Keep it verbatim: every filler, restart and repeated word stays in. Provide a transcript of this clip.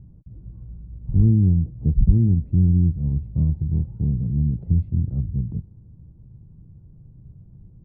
Three, the three impurities are responsible for the limitation of the